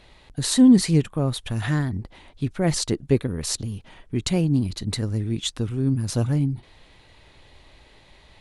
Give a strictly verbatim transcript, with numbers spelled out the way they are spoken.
As soon as he had grasped her hand, he pressed it vigorously, retaining it until they reached the Rue Mazarine.